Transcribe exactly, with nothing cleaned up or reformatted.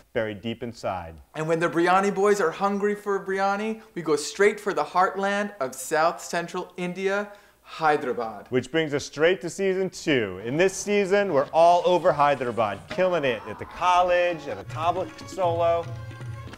buried deep inside. And when the Biryani boys are hungry for biryani, we go straight for the heartland of South Central India, Hyderabad. Which brings us straight to season two. In this season, we're all over Hyderabad, killing it at the college, at a tabla solo.